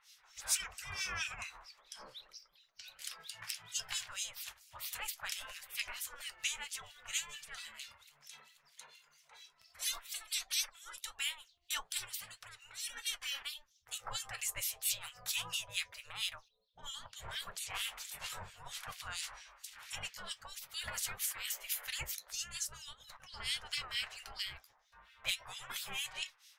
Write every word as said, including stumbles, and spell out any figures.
Entendo isso, os três coelhinhos se agarram na beira de um grande lago. Eu sei nadar muito bem. Eu quero ser o primeiro a nadar, hein? Enquanto eles decidiam quem iria primeiro, o lobo mau Jack teve um outro plano. Ele colocou folhas de alface fresquinhas no outro lado da margem do lago. Pegou uma rede